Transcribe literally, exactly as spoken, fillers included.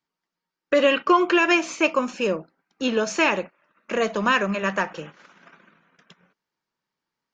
Pero el cónclave se confió, y los Zerg retomaron el ataque.